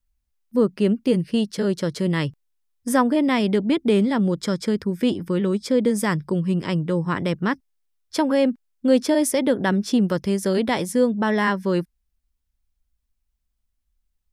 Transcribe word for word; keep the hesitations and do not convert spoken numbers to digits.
vừa kiếm tiền khi chơi trò chơi này. Dòng game này được biết đến là một trò chơi thú vị với lối chơi đơn giản cùng hình ảnh đồ họa đẹp mắt. Trong game, người chơi sẽ được đắm chìm vào thế giới đại dương bao la với